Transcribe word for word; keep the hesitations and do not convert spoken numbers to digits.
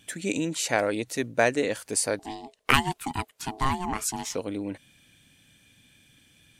توی این شرایط بد اقتصادی اگه تو ابتدای مسیر شغلیمون